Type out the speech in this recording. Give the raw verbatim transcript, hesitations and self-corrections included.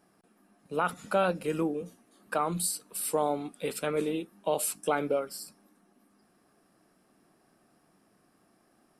Lakkagelu comes from a family of climbers.